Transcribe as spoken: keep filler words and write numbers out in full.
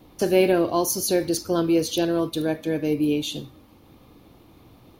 Acevedo also served as Colombia's General Director of Aviation.